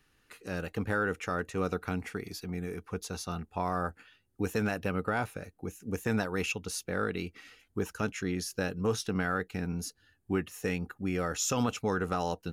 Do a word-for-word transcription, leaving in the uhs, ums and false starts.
at a comparative chart to other countries. I mean, it puts us on par within that demographic, with within that racial disparity, with countries that most Americans would think we are so much more developed and